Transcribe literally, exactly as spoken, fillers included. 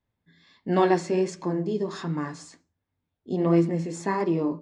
No las he escondido jamás y no es necesario